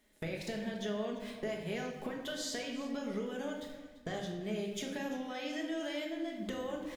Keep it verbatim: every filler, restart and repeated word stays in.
Fechten had John, the heel quintus side will be ruined. There's nature can lie in your end in the dawn.